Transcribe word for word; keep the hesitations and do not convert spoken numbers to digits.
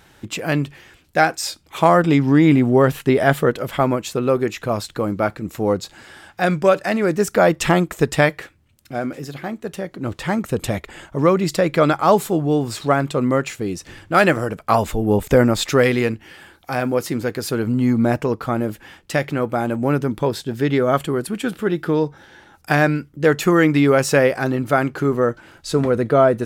And that's hardly really worth the effort of how much the luggage cost going back and forwards. Um, but anyway, this guy, Tank the Tech, um, is it Hank the Tech? No, Tank the Tech. A roadie's take on Alpha Wolf's rant on merch fees. Now, I never heard of Alpha Wolf. They're an Australian, um, what seems like a sort of new metal kind of techno band. And one of them posted a video afterwards, which was pretty cool. Um, they're touring the U S A, and in Vancouver, somewhere, the guy, the